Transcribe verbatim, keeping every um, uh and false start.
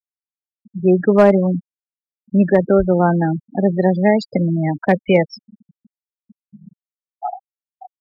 Я и говорю, не готовила она. Раздражаешь ты меня, капец.